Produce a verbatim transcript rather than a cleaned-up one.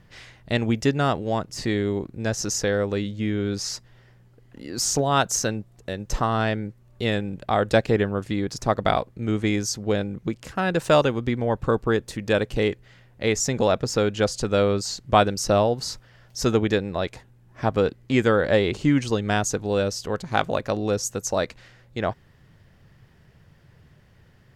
And we did not want to necessarily use slots and, and time in our Decade in Review to talk about movies when we kind of felt it would be more appropriate to dedicate a single episode just to those by themselves, so that we didn't like have a either a hugely massive list or to have like a list that's like, you know,